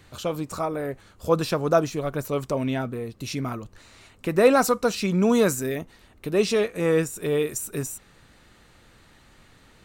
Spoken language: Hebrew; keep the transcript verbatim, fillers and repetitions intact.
עכשיו היא צריכה לחודש עבודה בשביל רק לסובב את האונייה ב-תשעים מעלות. כדי לעשות את השינוי הזה, כדי ש...